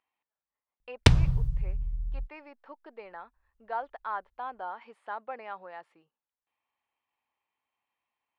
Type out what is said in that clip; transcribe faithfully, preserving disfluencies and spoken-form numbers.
ਇੱਥੇ ਉੱਥੇ ਕਿਤੇ ਵੀ ਥੁੱਕ ਦੇਣਾ ਗਲਤ ਆਦਤਾਂ ਦਾ ਹਿੱਸਾ ਬਣਿਆ ਹੋਇਆ ਸੀ।